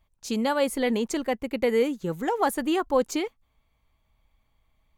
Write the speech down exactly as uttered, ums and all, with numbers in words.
சின்ன வயசுல நீச்சல் கத்துக்கிட்டது எவ்ளோ வசதியா போச்சு.